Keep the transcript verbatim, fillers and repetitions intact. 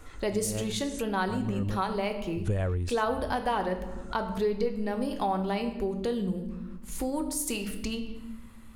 registration ਪ੍ਰਣਾਲੀ ਦੀ ਥਾਂ ਲੈ ਕੇ ਕਲਾਊਡ ਆਧਾਰਿਤ ਅਪਗ੍ਰੇਡਡ ਨਵੇਂ ਆਨਲਾਈਨ ਪੋਰਟਲ ਨੂੰ ਫੂਡ ਸੇਫਟੀ